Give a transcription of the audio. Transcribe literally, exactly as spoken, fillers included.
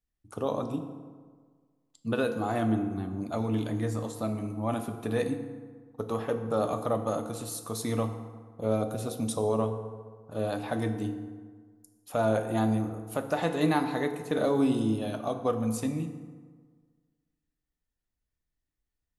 القراءة دي بدأت معايا من من أول الأجازة أصلا، من وأنا في ابتدائي. كنت بحب أقرأ بقى قصص قصيرة، آه، قصص مصورة، آه، الحاجات دي. فيعني فتحت عيني عن حاجات كتير قوي، آه، أكبر من سني.